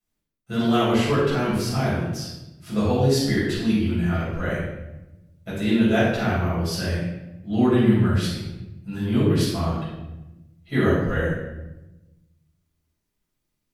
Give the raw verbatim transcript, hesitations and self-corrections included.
Then allow a short time of silence for the Holy Spirit to lead you in how to pray. At the end of that time, I will say, "Lord, in your mercy," and then you'll respond, "Hear our prayer."